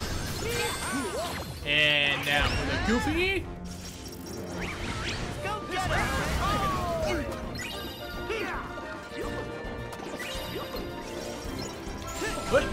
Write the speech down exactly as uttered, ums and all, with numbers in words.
And now for the Goofy. Go get it! What?